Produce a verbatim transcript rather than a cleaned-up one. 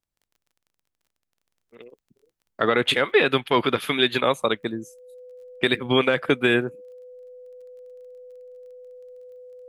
Agora eu tinha medo um pouco da família dinossauro, aqueles, aquele boneco dele.